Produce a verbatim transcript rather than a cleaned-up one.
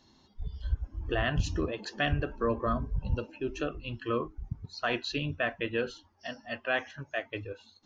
Plans to expand the program in the future include sightseeing packages and attraction packages.